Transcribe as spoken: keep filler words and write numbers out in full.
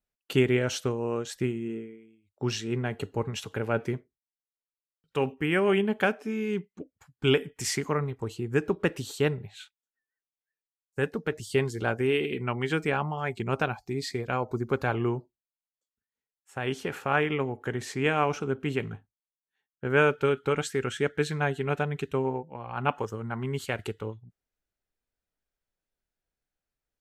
κυρία στο, στη κουζίνα και πόρνη στο κρεβάτι, το οποίο είναι κάτι που, που πλέ, τη σύγχρονη εποχή δεν το πετυχαίνεις. Δεν το πετυχαίνεις, δηλαδή νομίζω ότι άμα γινόταν αυτή η σειρά οπουδήποτε αλλού, θα είχε φάει λογοκρισία όσο δεν πήγαινε. Βέβαια το, τώρα στη Ρωσία παίζει να γινόταν και το ανάποδο, να μην είχε αρκετό.